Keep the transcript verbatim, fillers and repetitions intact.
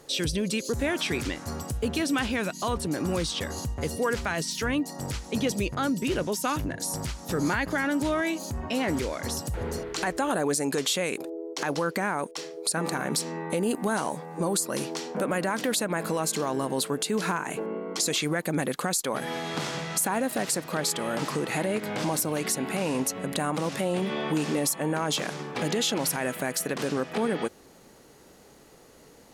Nature's new Deep Repair treatment. It gives my hair the ultimate moisture. It fortifies strength. It gives me unbeatable softness for my crown and glory and yours. I thought I was in good shape. I work out, sometimes, and eat well, mostly. But my doctor said my cholesterol levels were too high, so she recommended Crestor. Side effects of Crestor include headache, muscle aches and pains, abdominal pain, weakness, and nausea. Additional side effects that have been reported with